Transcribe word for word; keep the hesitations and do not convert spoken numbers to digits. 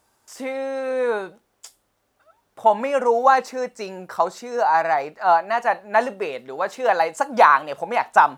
ชื่อผมไม่รู้ว่าชื่อจริงเขาชื่ออะไรเอ่อน่าจะนฤเบศหรือว่าชื่ออะไรสักอย่างเนี่ยผมไม่อยากจ